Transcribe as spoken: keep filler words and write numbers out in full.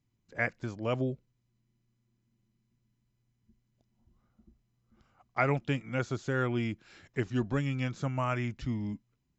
at this level, I don't think necessarily if you're bringing in somebody to